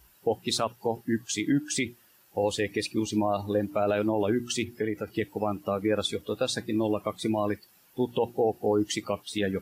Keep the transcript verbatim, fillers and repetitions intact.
Pokkisapko yksi yksi, H C Keski-Uusimaa Lempäälä jo nolla yksi, Veritat Kiekko Vantaa vierasjohto tässäkin nolla kaksi maalit, Tutto K K yksi kaksi ja